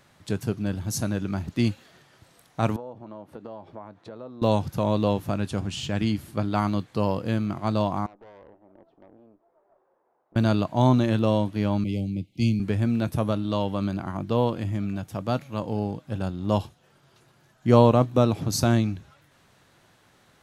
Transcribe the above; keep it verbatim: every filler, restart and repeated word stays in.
حجة ابن الحسن المهدي ارواحنا فداه و عجل الله تعالی فرجه الشریف و لعن الدائم على اعدائهم اجمعین من الآن الى قیام یوم الدین بهم نتولا و من اعدائهم نتبرأ الى الله یا رب الحسین